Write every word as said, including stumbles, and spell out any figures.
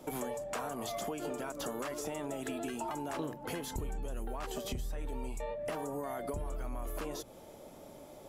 Diamonds tweaking, got Tourette's and A D D. I'm not mm. a pipsqueak, better watch what you say to me. Everywhere I go, I got my fence.